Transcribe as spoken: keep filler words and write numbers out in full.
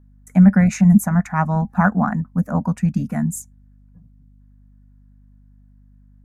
Immigration and Summer Travel, Part one with Ogletree Deakins.